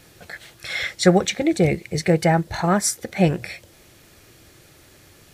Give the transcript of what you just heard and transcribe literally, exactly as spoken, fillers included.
So what you're going to do is go down past the pink